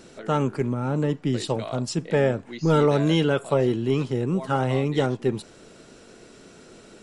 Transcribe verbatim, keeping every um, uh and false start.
ตั้งขึ้นมาในปีสองพันสิบแปดเมื่อลอนนี่และข่อยลิงเห็นท่าแฮงอย่างเต็ม